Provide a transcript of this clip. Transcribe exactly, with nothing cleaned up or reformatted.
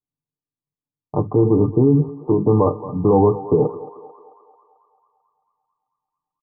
Activities to the blogosphere.